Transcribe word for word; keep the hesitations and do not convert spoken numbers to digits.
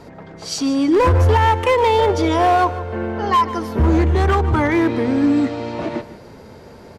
She looks like an angel, like a sweet little baby.